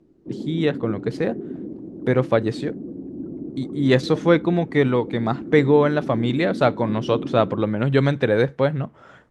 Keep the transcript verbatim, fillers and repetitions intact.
energías, con lo que sea, pero falleció. Y, y eso fue como que lo que más pegó en la familia, o sea, con nosotros, o sea, por lo menos yo me enteré después, ¿no?